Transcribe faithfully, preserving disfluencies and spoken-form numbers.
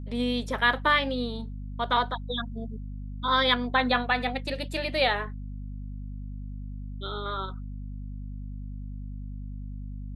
Di Jakarta ini, kota-kota yang eh, yang panjang-panjang kecil-kecil itu ya. Eh,